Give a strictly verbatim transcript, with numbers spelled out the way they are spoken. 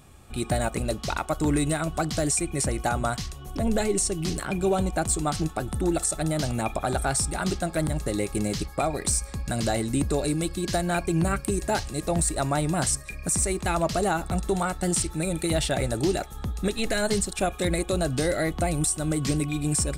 Kita nating nagpapatuloy nga ang pagtalsik ni Saitama nang dahil sa ginagawa ni Tatsumaking pagtulak sa kanya ng napakalakas gamit ang kanyang telekinetic powers. Nang dahil dito ay may kita nating nakita nitong si Amay Mask na si Saitama pala ang tumatalsik na yun, kaya siya ay nagulat. May kita natin sa chapter na ito na there are times na medyo nagiging